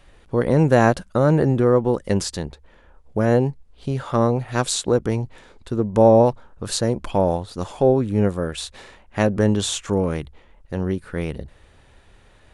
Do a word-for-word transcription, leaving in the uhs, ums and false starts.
For in that unendurable instant, when he hung half-slipping to the ball of Saint Paul's, the whole universe had been destroyed and recreated.